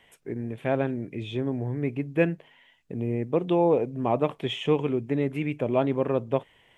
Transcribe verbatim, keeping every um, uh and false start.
ان فعلا الجيم مهم جدا، ان برضو مع ضغط الشغل والدنيا دي بيطلعني بره الضغط.